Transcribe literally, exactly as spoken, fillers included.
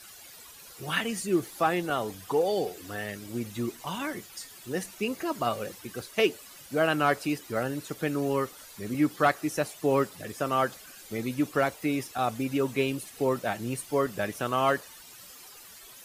What is your final goal, man, with your art? Let's think about it, because hey, you are an artist, you are an entrepreneur, maybe you practice a sport, that is an art. Maybe you practice a video game sport, an e-sport, that is an art.